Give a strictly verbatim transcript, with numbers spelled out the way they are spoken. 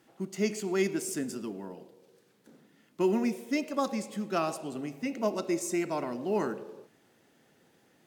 who takes away the sins of the world. But when we think about these two Gospels and we think about what they say about our Lord,